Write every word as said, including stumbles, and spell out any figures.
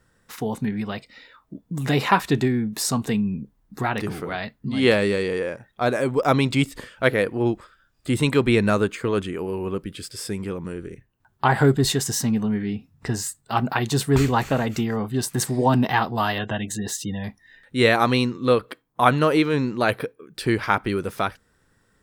fourth movie, like they have to do something radical, different. Right? Like, yeah, yeah, yeah, yeah. I, I mean, do you? Th- okay, well, do you think it'll be another trilogy, or will it be just a singular movie? I hope it's just a singular movie, because I, I just really like that idea of just this one outlier that exists, you know? Yeah, I mean, look, I'm not even, like, too happy with the fact